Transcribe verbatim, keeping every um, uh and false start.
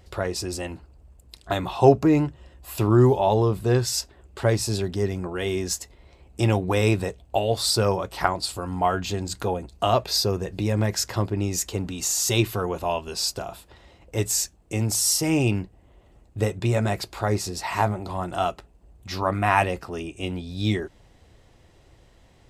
prices. And I'm hoping through all of this, prices are getting raised in a way that also accounts for margins going up so that B M X companies can be safer with all of this stuff. It's insane that B M X prices haven't gone up dramatically in years.